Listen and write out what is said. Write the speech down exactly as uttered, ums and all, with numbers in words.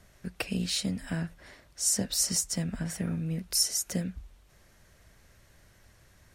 vocation of subsystem of the remote system.